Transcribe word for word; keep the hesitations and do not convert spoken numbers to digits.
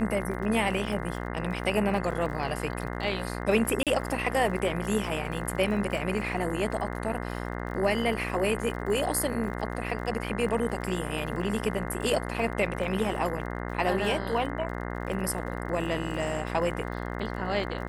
انت هترميني عليها دي، انا محتاجه ان انا اجربها على فكره. ايوه. طب انت ايه اكتر حاجه بتعمليها؟ يعني انت دايما بتعملي الحلويات اكتر ولا الحوادق؟ وايه اصلا اكتر حاجه بتحبي برضو تاكليها؟ يعني قولي لي كده، انت ايه اكتر حاجه بتع- بتعمليها الاول؟ حلويات انا ولا المسكر ولا الحوادق؟ الحوادق